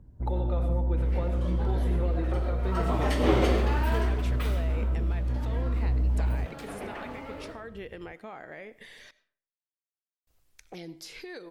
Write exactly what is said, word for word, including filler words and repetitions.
Colocava uma coisa quase que impossível ali pra cá perder. triple A and my phone hadn't died because it's not like I could charge it in my car, right? And two,